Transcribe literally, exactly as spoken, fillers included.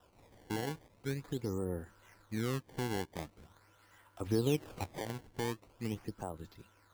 Most into the rear, near Towoka, a village of Hansburg Municipality.